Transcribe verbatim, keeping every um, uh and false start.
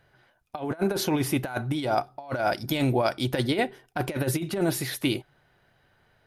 Hauran de sol·licitar dia, hora, llengua i taller a què desitgen assistir.